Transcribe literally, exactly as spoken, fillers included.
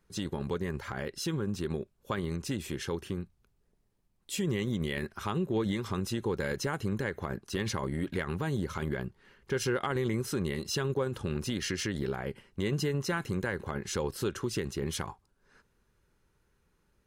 际广播电台新闻节目，欢迎继续收听。去年一年，韩国银行机构的家庭贷款减少于两万亿韩元，这是二零零四年相关统计实施以来年间家庭贷款首次出现减少。